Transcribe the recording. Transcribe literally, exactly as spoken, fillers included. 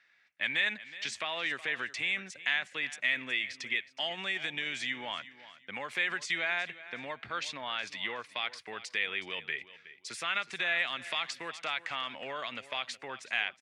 And then just follow your favorite teams, athletes, and leagues to get only the news you want. The more favorites you add, the more personalized your Fox Sports Daily will be. So sign up today on fox sports dot com or on the Fox Sports app.